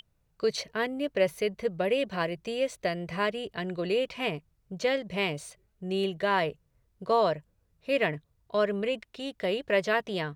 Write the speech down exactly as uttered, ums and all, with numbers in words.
कुछ अन्य प्रसिद्ध बड़े भारतीय स्तनधारी अनगुलेट हैं जल भैंस, नीलगाय, गौर, हिरण और मृग की कई प्रजातियाँ।